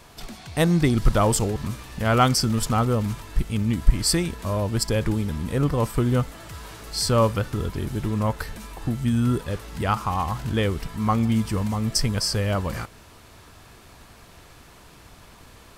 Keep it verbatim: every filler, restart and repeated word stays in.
Anden del på dagsordenen. Jeg har lang tid nu snakket om en ny P C, og hvis det er du er en af mine ældre følger, så hvad hedder det, vil du nok kunne vide, at jeg har lavet mange videoer, mange ting og sager, hvor jeg